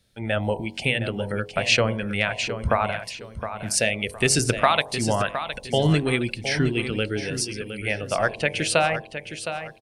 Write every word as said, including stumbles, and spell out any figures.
them what we can deliver by showing them the actual product and saying, if this is the product you want, the only way we can truly deliver this is if we handle the architecture side,